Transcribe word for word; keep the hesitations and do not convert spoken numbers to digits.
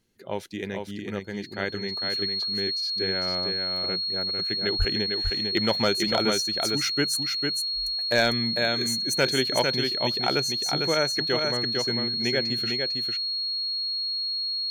auf die Energieunabhängigkeit und den Konflikt mit der, der, oder, ja, der Konflikt in der Ukraine, in der Ukraine eben nochmal sich alles, sich alles zuspitzt. zuspitzt. Ähm, ähm, es ist natürlich ist auch natürlich nicht, nicht alles nicht alles super. Es gibt ja auch immer ein bisschen negative negative